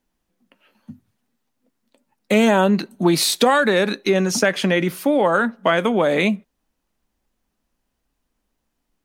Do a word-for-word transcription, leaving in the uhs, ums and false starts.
And we started in section eighty-four, by the way,